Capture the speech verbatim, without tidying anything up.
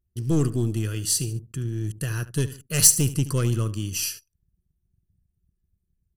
burgundiai szintű, tehát esztétikailag is.